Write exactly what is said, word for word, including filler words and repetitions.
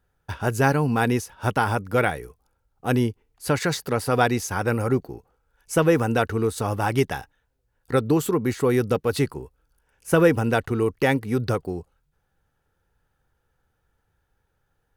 हजारौँ मानिस हताहत गरायो अनि सशस्त्र सवारी साधनहरूको सबैभन्दा ठुलो सहभागिता र दोस्रो विश्वयुद्धपछिको सबैभन्दा ठुलो ट्याङ्क युद्धको